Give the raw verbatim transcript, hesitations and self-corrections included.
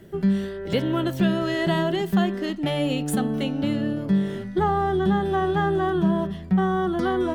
I didn't want to throw it out if I could make something new. La la la la la la la.